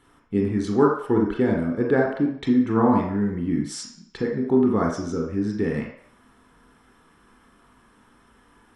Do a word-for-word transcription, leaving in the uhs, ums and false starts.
In his work for the piano adapted to drawing room use, technical devices of his day.